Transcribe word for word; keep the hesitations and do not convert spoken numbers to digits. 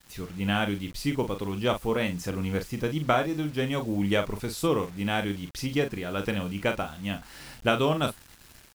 ordinario di psicopatologia forense all'Università di Bari, ed Eugenio Aguglia, professore ordinario di psichiatria all'Ateneo di Catania. La donna